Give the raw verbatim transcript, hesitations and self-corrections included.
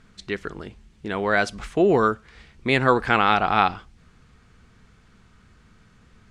differently. You know, whereas before, me and her were kind of eye to eye.